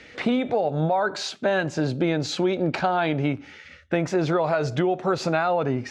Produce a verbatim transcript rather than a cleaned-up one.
people. Mark Spence is being sweet and kind. He thinks Israel has dual personalities.